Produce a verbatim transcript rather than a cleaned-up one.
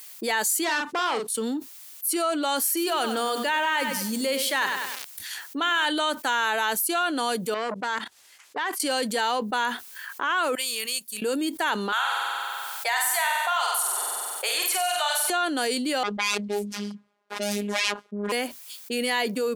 yà sí apá ọ̀tún tí ó lọ sí ọ̀nà gáràjì Iléṣà. Máa lọ tààrà sí ọ̀nà ọjà ọba. Láti ọjà ọba, a ó rin ìrìn kìlómítà márùn-ún. Yà sí apá ọ̀tún èyí tí ó lọ sí ọ̀nà ilé ọba ìlú Àkúrẹ́. Ìrìn àjò